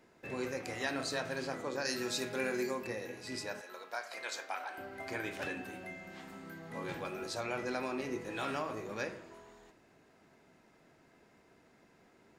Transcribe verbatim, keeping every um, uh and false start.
Pues dice que ya no sé hacer esas cosas y yo siempre les digo que sí se hacen, lo que pasa es que no se pagan, que es diferente. Porque cuando les hablas de la money dicen, no, no, digo, ve.